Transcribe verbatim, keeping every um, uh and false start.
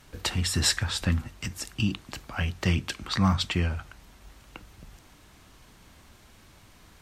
It tastes disgusting. Its eat by date was last year.